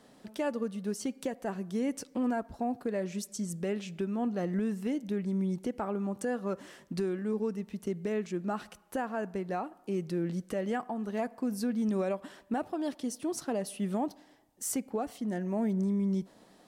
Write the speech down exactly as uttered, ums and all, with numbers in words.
Dans le cadre du dossier Qatargate, on apprend que la justice belge demande la levée de l'immunité parlementaire de l'eurodéputé belge Marc Tarabella et de l'italien Andrea Cozzolino. Alors, ma première question sera la suivante. C'est quoi finalement une immunité ?